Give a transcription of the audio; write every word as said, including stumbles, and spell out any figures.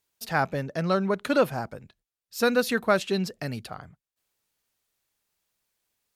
happened and learn what could have happened. Send us your questions anytime.